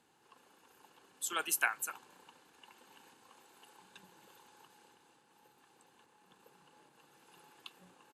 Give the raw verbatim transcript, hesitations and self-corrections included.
sulla distanza.